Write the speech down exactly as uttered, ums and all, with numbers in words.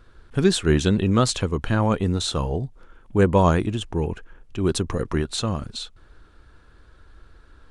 For this reason, it must have a power in the soul, whereby it is brought to its appropriate size.